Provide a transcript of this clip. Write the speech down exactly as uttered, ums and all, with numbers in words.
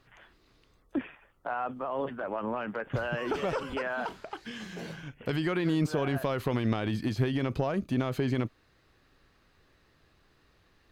Um, I'll leave that one alone. But uh, yeah, yeah. Have you got any inside uh, info from him, mate? Is, is he going to play? Do you know if he's going to?